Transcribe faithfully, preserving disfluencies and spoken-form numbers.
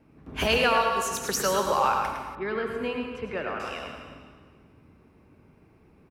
Hey y'all, this is Priscilla Block. You're listening to Good On You.